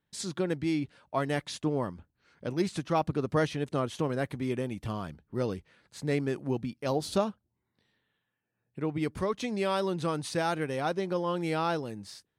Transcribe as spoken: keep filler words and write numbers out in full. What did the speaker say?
This is going to be our next storm, at least a tropical depression, if not a storm, and that could be at any time, really. Its name it will be Elsa. It'll be approaching the islands on Saturday. I think along the islands,